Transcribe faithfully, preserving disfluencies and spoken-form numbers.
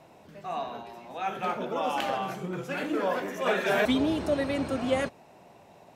Oh, guarda qua. Finito l'evento di Apple.